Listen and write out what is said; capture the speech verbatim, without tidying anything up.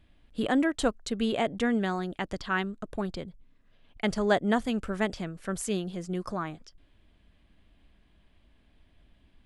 He undertook to be at Durnmelling at the time appointed, and to let nothing prevent him from seeing his new client.